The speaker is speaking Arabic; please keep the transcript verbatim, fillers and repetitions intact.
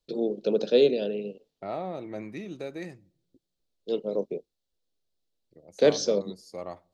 اوه، انت متخيل يعني؟ اه، المنديل ده دهن. يا نهار ابيض. بيبقى صعب كارثه أوي والله. الصراحة.